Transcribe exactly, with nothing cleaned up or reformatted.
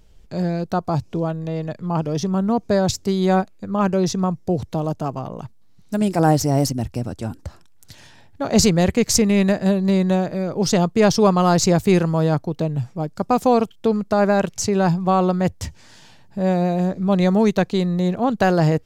ö, tapahtua niin mahdollisimman nopeasti ja mahdollisimman puhtaalla tavalla. No minkälaisia esimerkkejä voit jo antaa? No esimerkiksi niin, niin useampia suomalaisia firmoja, kuten vaikkapa Fortum tai Wärtsilä, Valmet, monia muitakin, niin on tällä